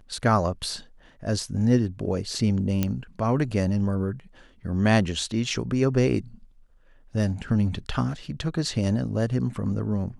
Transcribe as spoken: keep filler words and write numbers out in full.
Scallops, as the knitted boy seemed named, bowed again and murmured, "Your Majesty shall be obeyed." Then, turning to Tot, he took his hand and led him from the room.